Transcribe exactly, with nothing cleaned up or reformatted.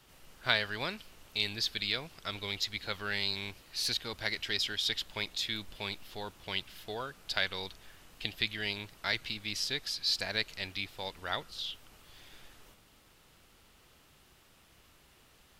Hi everyone, in this video I'm going to be covering Cisco Packet Tracer six point two point four point four titled Configuring I P v six Static and Default Routes.